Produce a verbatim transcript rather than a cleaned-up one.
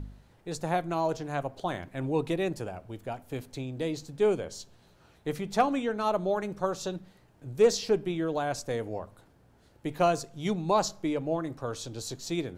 is to have knowledge and have a plan. And we'll get into that. We've got fifteen days to do this. If you tell me you're not a morning person, this should be your last day of work, because you must be a morning person to succeed in